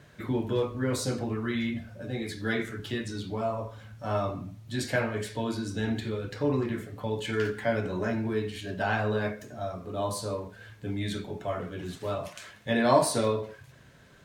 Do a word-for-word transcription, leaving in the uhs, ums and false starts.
Cool book, real simple to read. I think it's great for kids as well. Um, just kind of exposes them to a totally different culture, kind of the language, the dialect, uh, but also the musical part of it as well. And it also